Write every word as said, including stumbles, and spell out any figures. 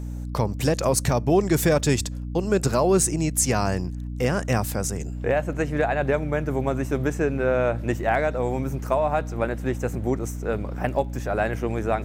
Komplett aus Carbon gefertigt und mit Raues Initialen R R versehen. Ja, ist tatsächlich wieder einer der Momente, wo man sich so ein bisschen, äh, nicht ärgert, aber wo man ein bisschen Trauer hat, weil natürlich das ein Boot ist, ähm, rein optisch alleine schon, muss ich sagen,